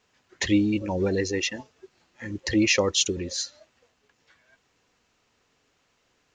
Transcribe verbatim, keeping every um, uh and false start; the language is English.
three novelization, and three short stories.